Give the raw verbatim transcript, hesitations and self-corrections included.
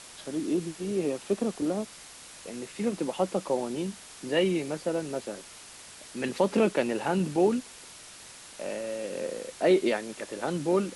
طريق ايه دي؟ هي الفكرة كلها ان الفيفا بتبقى حاطة قوانين، زي مثلا مثلا من فترة كان الهاند بول، آه اي يعني كانت الهاند بول